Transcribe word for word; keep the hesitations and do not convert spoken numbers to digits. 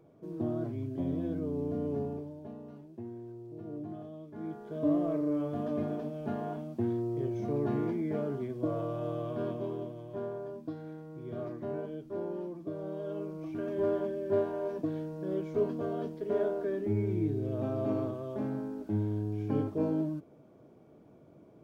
Marinero, una guitarra que solía llevar, y al recordarse de su patria querida, se con